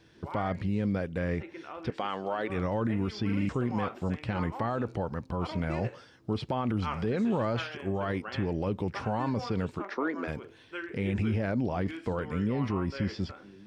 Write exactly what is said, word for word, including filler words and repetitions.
five p.m. that day to find Wright had already received treatment from county fire department personnel. Responders then rushed Wright to a local trauma center for treatment, and he had life-threatening injuries. He says,